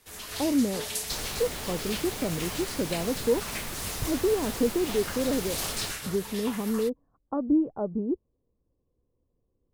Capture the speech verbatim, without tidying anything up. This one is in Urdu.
اور میں اس قدر کے کمرے کی سجاوٹ کو پھٹی آنکھوں سے دیکھتے رہ گئے جس میں ہم نے ابھی ابھی